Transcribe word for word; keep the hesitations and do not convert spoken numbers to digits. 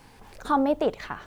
คอมไม่ติดค่ะ